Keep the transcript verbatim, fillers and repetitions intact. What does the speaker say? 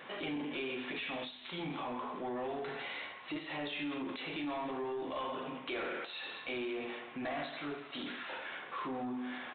In a fictional steampunk world, this has you taking on the role of Garrett, a master thief who